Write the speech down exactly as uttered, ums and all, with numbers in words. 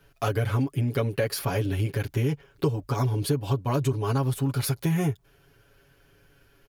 اگر ہم income tax file نہیں کرتے تو حکام ہم سے بہت بڑا جرمانہ وصول کر سکتے ہیں۔